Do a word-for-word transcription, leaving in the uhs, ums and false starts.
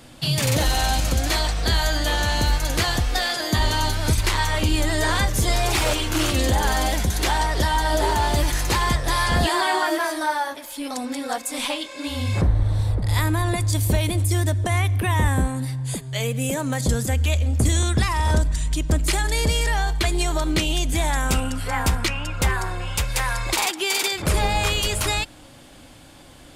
Love to hate me. I'ma let you fade into the background. Baby, all my shows are getting too loud. Keep on turning it up and you want me down.